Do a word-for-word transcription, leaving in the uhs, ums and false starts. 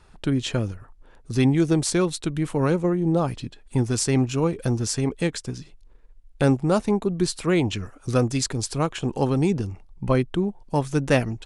to each other. They knew themselves to be forever united in the same joy and the same ecstasy. And nothing could be stranger than this construction of an Eden by two of the damned.